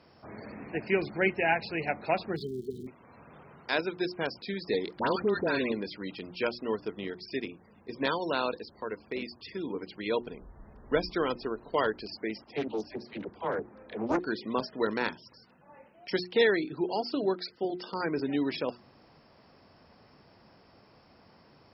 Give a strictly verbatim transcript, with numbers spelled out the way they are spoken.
It feels great to actually have customers in the game. As of this past Tuesday, outdoor dining in this region just north of New York City is now allowed as part of phase two of its reopening. Restaurants are required to space tables six feet apart, and workers must wear masks. Tris Carey, who also works full-time as a New Rochelle